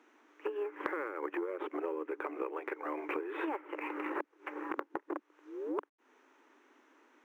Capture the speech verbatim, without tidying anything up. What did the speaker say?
Please. Uh, would you ask Manola to come to the Lincoln room, please? Yes, sir.